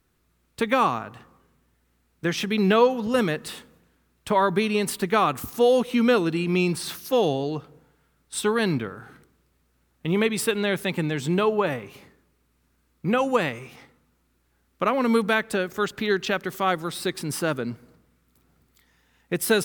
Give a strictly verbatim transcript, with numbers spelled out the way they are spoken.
to God. There should be no limit to our obedience to God. Full humility means full surrender. And you may be sitting there thinking, there's no way. No way. But I want to move back to First Peter chapter five, verse six and seven. It says,